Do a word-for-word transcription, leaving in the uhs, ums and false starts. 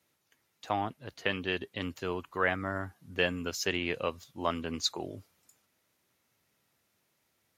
Taunt attended Enfield Grammar, then the City of London School.